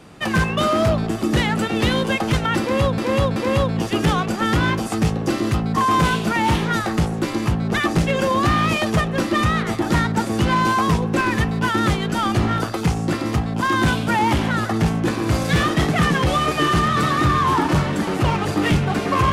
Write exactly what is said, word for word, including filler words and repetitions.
There's a music in my groove, groove, groove. You know I'm hot, oh, I'm red hot. I shoot waves of desire like a slow burning fire. You know I'm hot, oh, I'm red hot. I'm the kind of woman gonna speak the